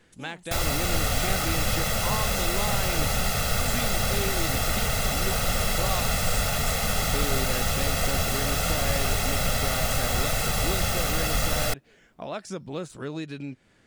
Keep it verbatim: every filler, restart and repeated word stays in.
SmackDown Women's Championship on the line. See Bayley defeat Nikki Cross. Bayley had Banks at ringside. Nikki Cross had Alexa Bliss at ringside. Alexa Bliss really didn't